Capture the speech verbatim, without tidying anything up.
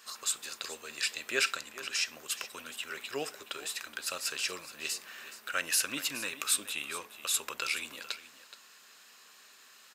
по сути, здоровая лишняя пешка, они в будущем могут спокойно уйти в рокировку, то есть компенсация черных здесь крайне сомнительная, и по сути ее особо даже и нет.